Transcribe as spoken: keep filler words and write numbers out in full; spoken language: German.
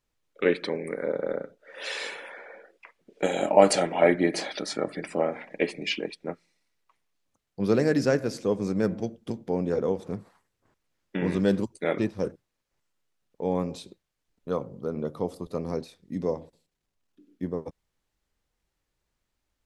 Richtung äh, äh, All-Time-High geht. Das wäre auf jeden Fall echt nicht schlecht, ne? Umso länger die seitwärts laufen, umso mehr Druck, Druck bauen die halt auf, ne? Umso Mhm. mehr Druck Ja, steht halt. Und ja, wenn der Kaufdruck dann halt über, über